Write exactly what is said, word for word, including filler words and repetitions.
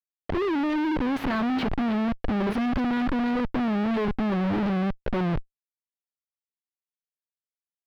Kullum da ya samu jikin da zan gana gana da kuma yi da kuma yi da kuma.